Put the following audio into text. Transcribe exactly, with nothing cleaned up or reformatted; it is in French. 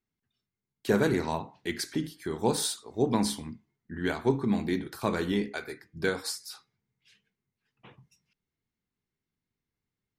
Cavalera explique que Ross Robinson lui a recommandé de travailler avec Durst.